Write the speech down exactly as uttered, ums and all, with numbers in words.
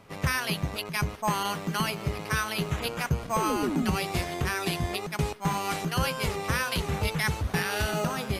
Calling, pick up phone, noises, calling, pick up phone, noises, calling, pick up phone, noises, calling, pick up phone, noises,